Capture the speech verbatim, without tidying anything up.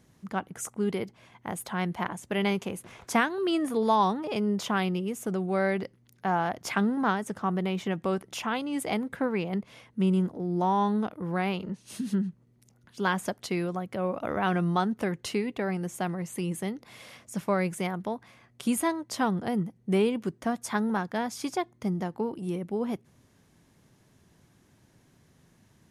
got excluded as time passed. But in any case, 장 means long in Chinese, so the word uh, 장마 is a combination of both Chinese and Korean, meaning long rain. Lasts up to like a, around a month or two during the summer season. So for example, 기상청은 내일부터 장마가 시작된다고 예보했다.